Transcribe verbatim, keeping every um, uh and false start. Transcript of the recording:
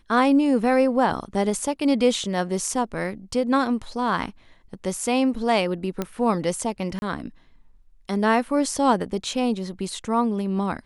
I knew very well that a second edition of this supper did not imply that the same play would be performed a second time, and I foresaw that the changes would be strongly marked.